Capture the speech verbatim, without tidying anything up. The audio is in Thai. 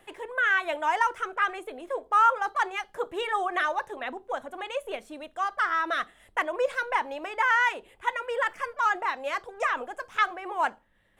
ขึ้นมาอย่างน้อยเราทำตามในสิ่งที่ถูกต้องแล้วตอนนี้คือพี่รู้นะว่าถึงแม้ผู้ป่วยเขาจะไม่ได้เสียชีวิตก็ตามอ่ะแต่น้องมีทำแบบนี้ไม่ได้ถ้าน้องมีรัดขั้นตอนแบบนี้ทุกอย่างมันก็จะพังไปหมด